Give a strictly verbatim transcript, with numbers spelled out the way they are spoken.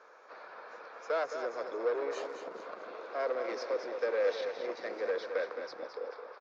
száztizenhat lóerős, három egész hat literes, négy hengeres Perkins motor.